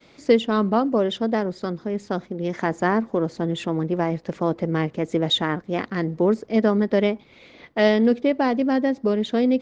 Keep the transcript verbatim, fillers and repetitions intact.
سه‌شنبه‌ها بارش‌ها در استان‌های ساحلی خزر، خراسان شمالی و ارتفاعات مرکزی و شرقی انبرز ادامه داره. نکته بعدی بعد از بارش‌های اینه